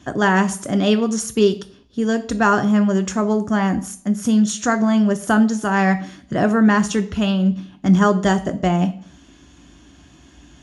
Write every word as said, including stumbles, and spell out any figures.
At last, and able to speak, he looked about him with a troubled glance, and seemed struggling with some desire that overmastered pain and held death at bay.